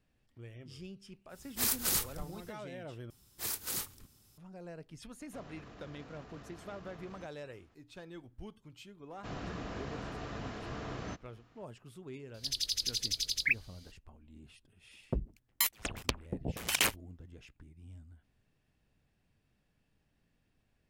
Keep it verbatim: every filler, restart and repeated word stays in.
Lembro. Gente, vocês não entendem agora, tá muita galera gente. Vendo. Uma galera aqui. Se vocês abrirem também pra acontecer, vai, vai vir uma galera aí. E tinha nego puto contigo lá? Lógico, zoeira, né? Tipo assim, queria falar das paulistas. As mulheres com bunda de aspirina.